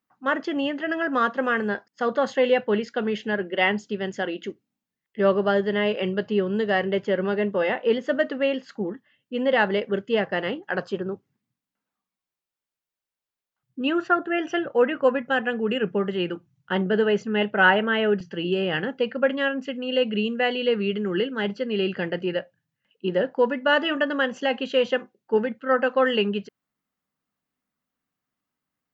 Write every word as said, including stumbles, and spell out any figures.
മറിച്ച് നിയന്ത്രണങ്ങൾ മാത്രമാണെന്ന് south Australia police commissioner grant Stevens അറിയിച്ചു. രോഗബാധിതനായ എൺപത്തിയൊന്നുകാരന്റെ ചെറുമകൻ പോയ എലിസബത്ത് വെയിൽ സ്കൂൾ ഇന്ന് രാവിലെ വൃത്തിയാക്കാനായി അടച്ചിരുന്നു. ന്യൂ സൗത്ത് വെയിൽസിൽ ഒരു കോവിഡ് മരണം കൂടി റിപ്പോർട്ട് ചെയ്തു. അൻപത് വയസ്സിനുമേൽ പ്രായമായ ഒരു സ്ത്രീയെയാണ് തെക്ക് പടിഞ്ഞാറൻ സിഡ്നിയിലെ ഗ്രീൻ വാലിയിലെ വീടിനുള്ളിൽ മരിച്ച നിലയിൽ കണ്ടെത്തിയത്. ഇത് കോവിഡ് ബാധയുണ്ടെന്ന് മനസ്സിലാക്കിയ ശേഷം കോവിഡ് പ്രോട്ടോകോൾ ലംഘിച്ച്